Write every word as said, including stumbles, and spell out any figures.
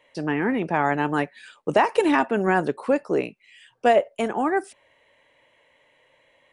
in my earning power. And I'm like, well, that can happen rather quickly. But in order